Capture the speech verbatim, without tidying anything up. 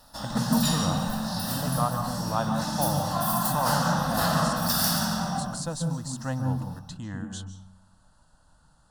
and he helped her up, and they got into the light of the hall, sorrowful, successfully strangled her tears.